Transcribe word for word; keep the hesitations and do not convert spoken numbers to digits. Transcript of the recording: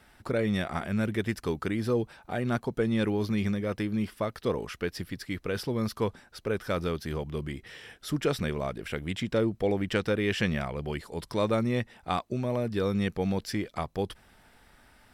Ukrajine a energetickou krízou aj nakopenie rôznych negatívnych faktorov špecifických pre Slovensko z predchádzajúcich období. Súčasnej vláde však vyčítajú polovičaté riešenia alebo ich odkladanie a umelé delenie pomoci a podpory